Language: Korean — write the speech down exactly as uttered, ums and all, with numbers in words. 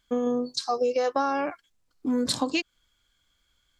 음, 자기계발, 음, 자기